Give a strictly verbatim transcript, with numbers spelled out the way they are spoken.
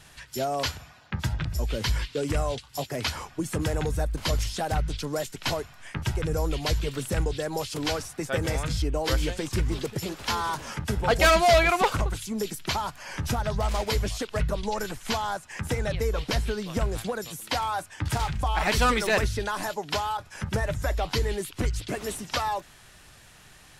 Yo. Okay, yo, yo, okay. We some animals after dark. Shout out the Jurassic Park. Kicking it on the mic, it resemble that martial arts. They stand nasty shit all in your face, give you the pink eye. I got them all, I got them all. You niggas pie. Try to ride my wave of shipwreck, I'm Lord of the Flies. Saying that they the best of the youngest, what a disguise. Top five generation, I have arrived. Matter of fact, I've been in this bitch, pregnancy filed.